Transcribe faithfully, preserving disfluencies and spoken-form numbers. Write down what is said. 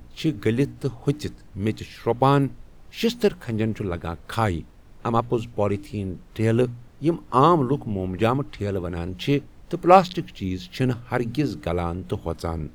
چھِ گٔلِتھ تہٕ ہۄژِتھ میٚژِ شرٛوپان، شِشتٕر کھنجن چھُ لگان کھَے، اَماپوٚز پالیٖتھیٖن ٹھیلہٕ یِم عام لُکھ مومجامہٕ ٹھیلہٕ ونان چھِ تہٕ پلاسٹِک چیٖز چھِنہٕ ہرگِز گلان تہٕ ہۄژان۔